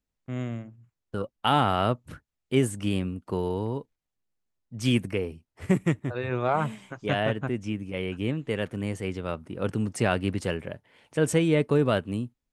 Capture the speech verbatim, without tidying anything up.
हम्म। तो आप इस गेम को जीत गए। अरे वाह। यार तू जीत गया ये गेम, तेरा तूने सही जवाब दिया और तू मुझसे आगे भी चल रहा है। चल सही है, कोई बात नहीं।